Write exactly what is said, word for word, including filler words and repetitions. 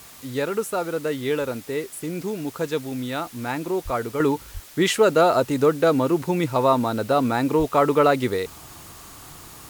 ಎರಡು ಸಾವಿರದ ಏಳರಂತೆ, ಸಿಂಧೂ ಮುಖಜಭೂಮಿಯ ಮ್ಯಾಂಗ್ರೋವ್ ಕಾಡುಗಳು ವಿಶ್ವದ ಅತಿದೊಡ್ಡ ಮರುಭೂಮಿ ಹವಾಮಾನದ ಮ್ಯಾಂಗ್ರೋವ್ ಕಾಡುಗಳಾಗಿವೆ.